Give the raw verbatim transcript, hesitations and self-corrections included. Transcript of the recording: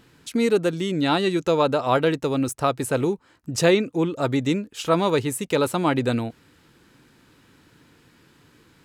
ಕಾಶ್ಮೀರದಲ್ಲಿ ನ್ಯಾಯಯುತವಾದ ಆಡಳಿತವನ್ನು ಸ್ಥಾಪಿಸಲು ಝೈನ್ ಉಲ್ ಅಬಿದಿನ್ ಶ್ರಮವಹಿಸಿ ಕೆಲಸ ಮಾಡಿದನು.